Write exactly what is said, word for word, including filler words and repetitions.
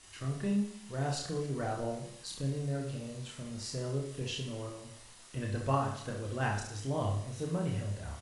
Drunken, rascally rabble spending their gains from the sale of fish and oil in a debauch that would last as long as their money held out.